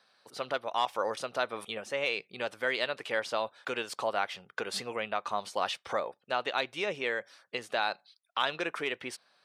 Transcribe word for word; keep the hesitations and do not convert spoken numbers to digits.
some type of offer or some type of, you know, say, hey, you know, at the very end of the carousel, go to this call to action, go to singlegrain dot com slash pro. Now, the idea here is that I'm going to create a piece